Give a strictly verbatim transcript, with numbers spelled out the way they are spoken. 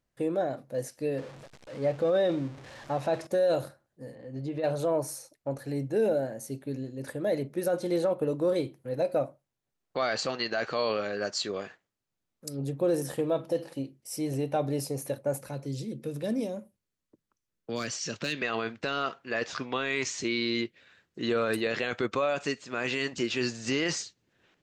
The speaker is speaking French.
humain, parce que il y a quand même un facteur euh, de divergence entre les deux, hein, c'est que l'être humain, il est plus intelligent que le gorille, on est d'accord? Ouais, ça, on est d'accord euh, là-dessus, ouais. Du coup, les êtres humains, peut-être que s'ils établissent une certaine stratégie, ils peuvent gagner, hein. Ouais, c'est certain, mais en même temps, l'être humain, c'est. Il y, a- il y aurait un peu peur, tu sais, t'imagines, t'es juste dix.